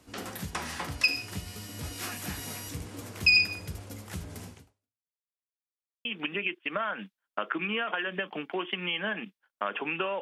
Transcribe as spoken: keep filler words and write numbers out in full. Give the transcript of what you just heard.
문제겠지만 금리와 관련된 공포 심리는 좀 더